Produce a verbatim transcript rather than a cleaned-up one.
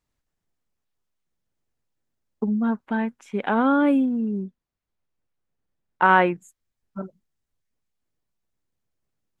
Un mapache. Ay. Ay.